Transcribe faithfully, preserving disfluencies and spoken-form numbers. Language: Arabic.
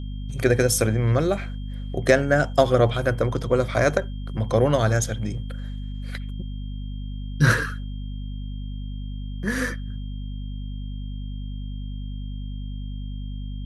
كده كده السردين مملح. وكلنا اغرب حاجه انت ممكن تاكلها في حياتك، مكرونه وعليها سردين.